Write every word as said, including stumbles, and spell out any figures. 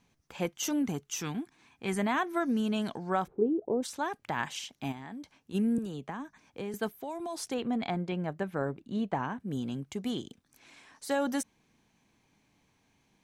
대충대충 is an adverb meaning roughly or slapdash, and 입니다 is the formal statement ending of the verb 이다, meaning to be. So this